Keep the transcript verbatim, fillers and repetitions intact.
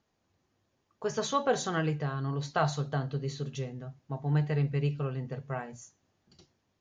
Questa sua personalità non lo sta soltanto distruggendo, ma può mettere in pericolo l'Enterprise.